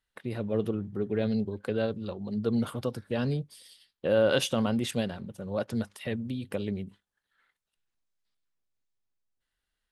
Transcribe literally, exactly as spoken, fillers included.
فيها برضو البروجرامينج وكده، لو من ضمن خططك يعني آه، قشطة، أنا ما عنديش مانع، مثلا وقت ما تحبي كلميني.